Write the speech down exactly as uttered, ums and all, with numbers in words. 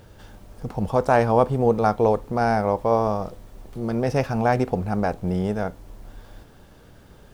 คือผมเข้าใจเขาว่าพี่มูดรักรถมากแล้วก็มันไม่ใช่ครั้งแรกที่ผมทำแบบนี้แต่